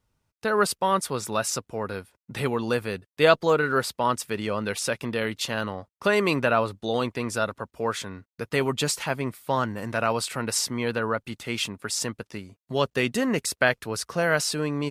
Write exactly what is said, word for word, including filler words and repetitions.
Their response was less supportive. They were livid. They uploaded a response video on their secondary channel, claiming that I was blowing things out of proportion, that they were just having fun, and that I was trying to smear their reputation for sympathy. What they didn't expect was Clara suing me